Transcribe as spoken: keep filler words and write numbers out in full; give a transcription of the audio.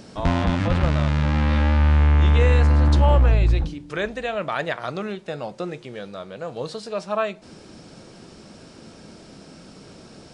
아, 퍼즐만 나왔네. 이게 사실 처음에 이제 기, 브랜드량을 많이 안 올릴 때는 어떤 느낌이었나 하면은 원소스가 살아있고